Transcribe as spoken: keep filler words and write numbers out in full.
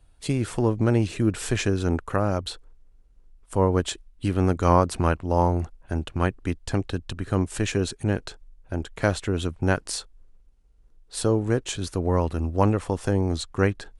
sea full of many-hued fishes and crabs, for which even the gods might long, and might be tempted to become fishers in it, and casters of nets. So rich is the world in wonderful things, great